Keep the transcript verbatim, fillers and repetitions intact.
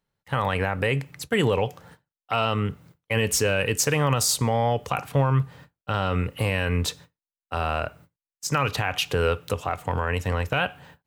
kind of like that big. It's pretty little. Um, and it's uh, it's sitting on a small platform, um, and uh, it's not attached to the, the platform or anything like that.